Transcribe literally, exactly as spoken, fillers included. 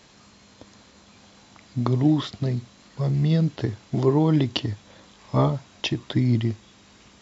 грустный моменты в ролике а четыре